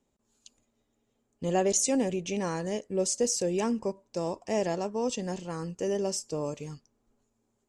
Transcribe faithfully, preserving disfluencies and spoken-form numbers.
Nella versione originale lo stesso Jan Cocteau era la voce narrante della storia.